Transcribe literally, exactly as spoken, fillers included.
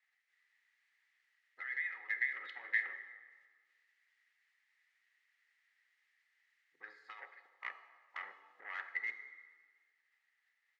ريفيرو ريفيرو اسمه ريفيرو بالظبط. اه اه وهتلاقيه